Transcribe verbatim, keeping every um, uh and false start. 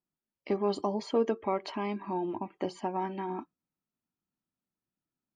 It was also the part-time home of the Savannah